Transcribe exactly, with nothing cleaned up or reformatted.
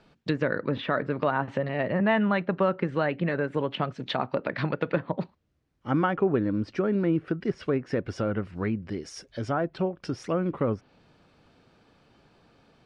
dessert with shards of glass in it. And then, like, the book is like, you know, those little chunks of chocolate that come with the bill. I'm Michael Williams. Join me for this week's episode of Read This as I talk to Sloane Crosley.